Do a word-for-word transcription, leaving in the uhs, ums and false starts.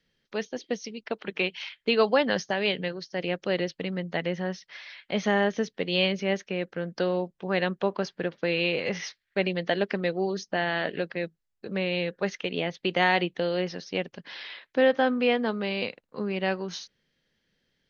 respuesta específica porque digo, bueno, está bien, me gustaría poder experimentar esas, esas experiencias que de pronto fueran pocos, pero fue experimentar lo que me gusta, lo que me pues quería aspirar y todo eso, ¿cierto? Pero también no me hubiera gustado